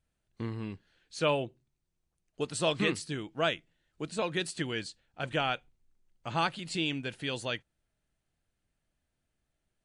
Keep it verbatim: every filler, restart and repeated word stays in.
Mm-hmm. So what this all gets hmm. to, right, what this all gets to is I've got a hockey team that feels like